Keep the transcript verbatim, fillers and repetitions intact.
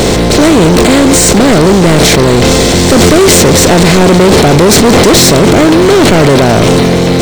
playing and smiling naturally. The basics of how to make bubbles with dish soap are not hard at all.